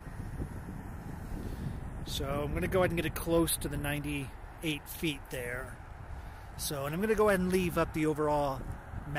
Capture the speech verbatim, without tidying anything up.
So I'm going to go ahead and get it close to the ninety-eight feet there. So, and I'm going to go ahead and leave up the overall